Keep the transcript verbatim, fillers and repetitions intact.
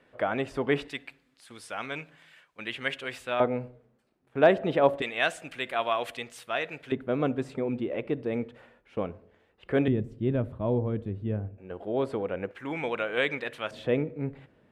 gar nicht so richtig zusammen. Und ich möchte euch sagen, vielleicht nicht auf den ersten Blick, aber auf den zweiten Blick, wenn man ein bisschen um die Ecke denkt, schon. Ich könnte jetzt jeder Frau heute hier eine Rose oder eine Blume oder irgendetwas schenken.